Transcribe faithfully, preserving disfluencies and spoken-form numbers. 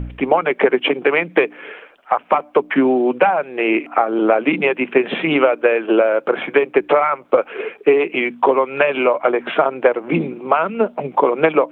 Timone che recentemente ha fatto più danni alla linea difensiva del presidente Trump e il colonnello Alexander Vindman, un colonnello